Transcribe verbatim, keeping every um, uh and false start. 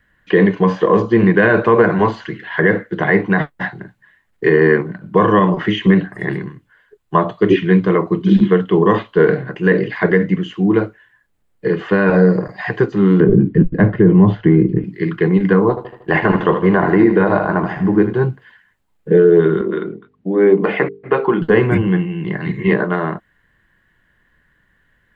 كأني في مصر، قصدي ان ده طابع مصري، حاجات بتاعتنا احنا. بره مفيش منها يعني. ما اعتقدش ان انت لو كنت سافرت ورحت آه، هتلاقي الحاجات دي بسهولة. آه، فحتة ال- ال- الاكل المصري ال- الجميل دوت اللي احنا متربيين عليه ده انا بحبه جدا. آه، وبحب اكل دايما من، يعني ايه، انا